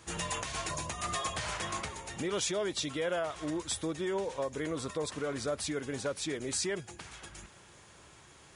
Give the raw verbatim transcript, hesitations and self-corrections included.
Miloš Jović i Gera u studiju brinu za tonsku realizaciju i organizaciju emisije.